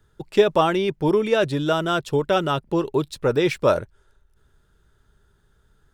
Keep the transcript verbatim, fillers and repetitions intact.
મુખ્ય પાણી પુરુલિયા જિલ્લાના છોટા નાગપુર ઉચ્ચપ્રદેશ પર